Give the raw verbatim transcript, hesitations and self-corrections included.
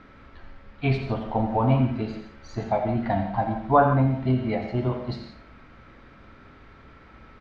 Estos componentes se fabrican habitualmente de acero estructurado.